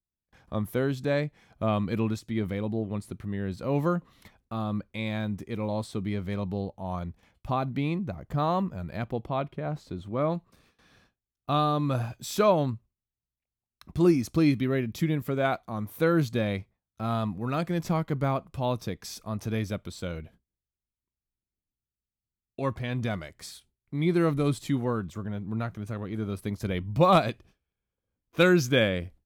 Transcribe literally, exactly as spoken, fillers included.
on Thursday. Um, it'll just be available once the premiere is over. Um, and it'll also be available on podbean dot com and Apple Podcasts as well. Um, so please, please be ready to tune in for that on Thursday. Um, we're not going to talk about politics on today's episode or pandemics. Neither of those two words. We're going to, we're not going to talk about either of those things today, but Thursday,